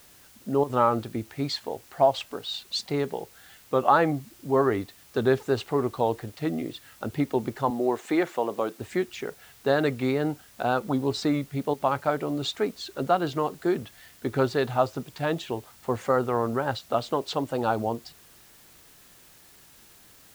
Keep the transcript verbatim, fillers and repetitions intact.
Northern Ireland to be peaceful, prosperous, stable. But I'm worried that if this protocol continues and people become more fearful about the future, then again, uh, we will see people back out on the streets. And that is not good, because it has the potential for further unrest. That's not something I want.